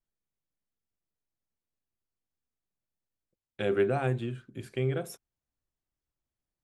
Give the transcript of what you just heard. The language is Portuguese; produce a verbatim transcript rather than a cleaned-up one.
É verdade, isso que é engraçado.